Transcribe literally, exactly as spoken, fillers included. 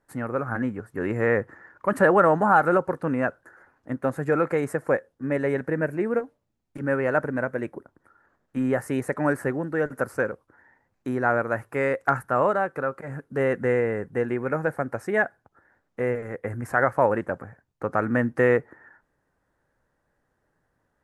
Señor de los Anillos. Yo dije, concha, bueno, vamos a darle la oportunidad. Entonces yo lo que hice fue, me leí el primer libro y me veía la primera película. Y así hice con el segundo y el tercero. Y la verdad es que hasta ahora creo que es de, de, de libros de fantasía eh, es mi saga favorita, pues. Totalmente.